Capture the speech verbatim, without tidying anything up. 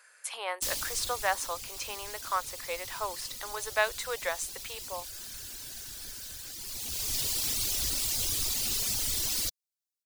hands a crystal vessel containing the consecrated host and was about to address the people.